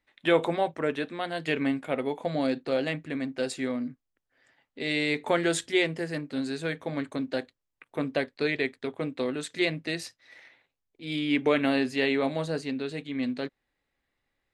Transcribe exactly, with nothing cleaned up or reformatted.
Yo como project manager me encargo como de toda la implementación eh, con los clientes, entonces soy como el contac- contacto directo con todos los clientes y bueno, desde ahí vamos haciendo seguimiento